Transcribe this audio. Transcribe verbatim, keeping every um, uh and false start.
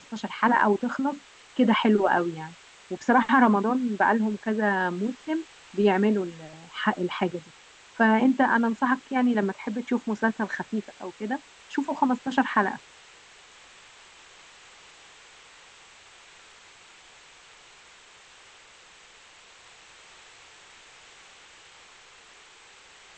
خمستاشر حلقة وتخلص كده حلو قوي يعني. وبصراحة رمضان بقالهم كذا موسم بيعملوا الح- الحاجة دي. فانت انا انصحك يعني لما تحب تشوف مسلسل خفيف او كده شوفوا خمستاشر حلقة.